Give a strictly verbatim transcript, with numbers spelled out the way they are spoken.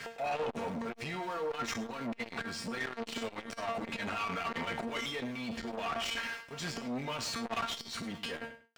All of them. But if you were to watch one game, because later in the show we talk, we can hobnob like what you need to watch, which is a must watch this weekend.